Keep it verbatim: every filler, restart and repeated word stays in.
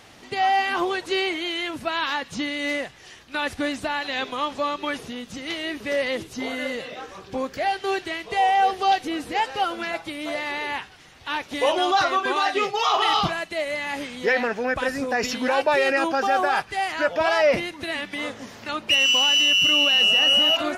Derro de invadir, nós com os alemão vamos se divertir. Porque no Dendê eu vou dizer como é que é. Aqui vamos não lá, vamos invadir o morro! E aí, mano, vamos representar e segurar o baiano, hein, rapaziada? Prepara aí! Treme, não tem mole pro exército